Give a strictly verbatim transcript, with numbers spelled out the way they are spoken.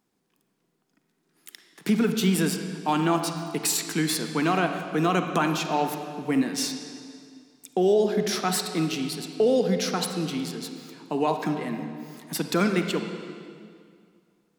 The people of Jesus are not exclusive. We're not a, we're not a bunch of winners. All who trust in Jesus, all who trust in Jesus are welcomed in. And so don't let your